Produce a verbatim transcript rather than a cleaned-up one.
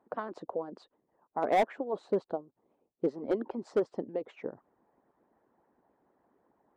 consequence, our actual system is an inconsistent mixture.